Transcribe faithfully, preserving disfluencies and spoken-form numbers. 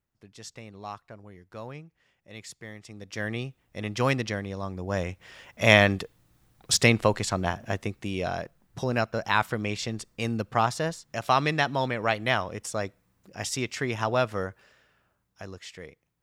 but just staying locked on where you're going and experiencing the journey and enjoying the journey along the way and staying focused on that. I think the uh, pulling out the affirmations in the process. If I'm in that moment right now, it's like I see a tree. However, I look straight.